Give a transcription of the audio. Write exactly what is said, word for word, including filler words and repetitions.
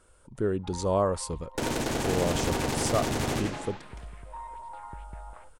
very desirous of it, or I shall suck Bedford.